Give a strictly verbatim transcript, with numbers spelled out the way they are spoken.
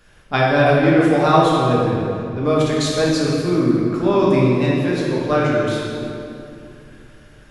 I've had a beautiful house to live in, the most expensive food, clothing, and physical pleasures.